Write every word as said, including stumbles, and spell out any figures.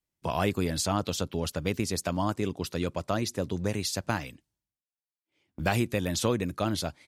aikojen saatossa tuosta vetisestä maatilkusta jopa taisteltu verissä päin. Vähitellen soiden kansa